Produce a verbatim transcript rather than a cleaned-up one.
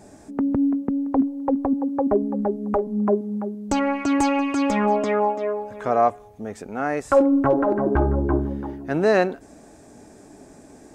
The cutoff makes it nice. And then